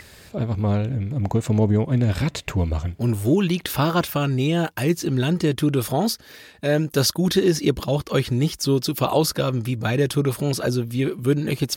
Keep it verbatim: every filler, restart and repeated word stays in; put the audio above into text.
einfach mal im, am Golf von Morbihan eine Radtour machen. Und wo liegt Fahrradfahren näher als im Land der Tour de France? Ähm, das Gute ist, ihr braucht euch nicht so zu verausgaben wie bei der Tour de France. Also wir würden euch jetzt